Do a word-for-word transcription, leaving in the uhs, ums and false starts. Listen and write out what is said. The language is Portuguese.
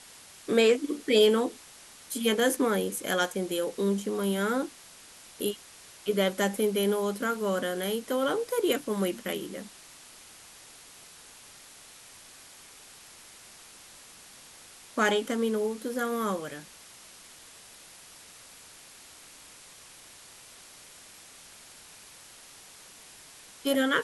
Mesmo tendo Dia das Mães. Ela atendeu um de manhã e, e deve estar atendendo outro agora, né? Então ela não teria como ir para a ilha. Quarenta minutos a uma hora. Tirando a